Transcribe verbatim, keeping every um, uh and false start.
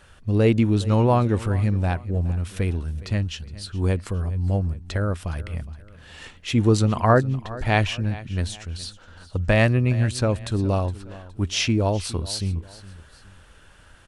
Milady was no longer for him that woman of fatal intentions who had for a moment terrified him. She was an ardent, passionate mistress, abandoning herself to love, which she also seemed.